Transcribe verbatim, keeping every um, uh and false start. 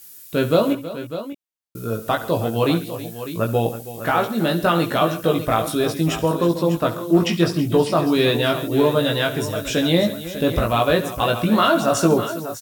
To je veľmi, to je veľmi takto hovoriť, lebo každý mentálny coach, ktorý pracuje s tým športovcom, tak určite s ním dosahuje nejakú úroveň a nejaké zlepšenie, to je prvá vec, ale ty máš za sebou